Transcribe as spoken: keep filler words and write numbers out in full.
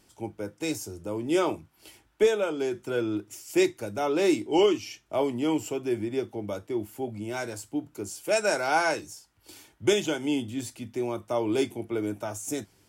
competências da União. Pela letra seca da lei, hoje, a União só deveria combater o fogo em áreas públicas federais. Benjamin diz que tem uma tal lei complementar cento